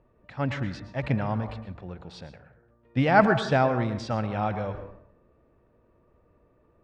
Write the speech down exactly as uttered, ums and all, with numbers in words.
country's economic and political center. The average salary in Santiago